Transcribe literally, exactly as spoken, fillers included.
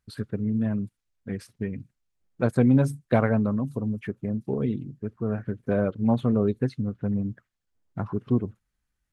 se terminan, este, las terminas cargando, ¿no? Por mucho tiempo y te puede afectar no solo ahorita, sino también a futuro.